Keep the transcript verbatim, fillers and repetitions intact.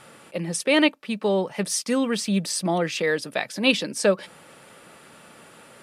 And Hispanic people have still received smaller shares of vaccinations. So